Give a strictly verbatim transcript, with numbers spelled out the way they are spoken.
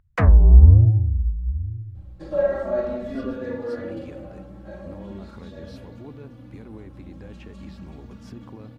Новых ради свобода. Первая передача из нового цикла